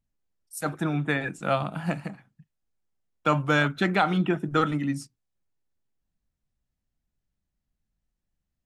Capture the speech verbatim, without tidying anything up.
السبت الممتاز اه. طب بتشجع مين كده في الدوري الانجليزي؟